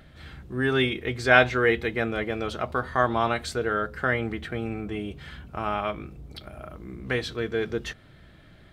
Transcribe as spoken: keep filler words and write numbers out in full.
really exaggerate again the, again those upper harmonics that are occurring between the um, uh, basically the the two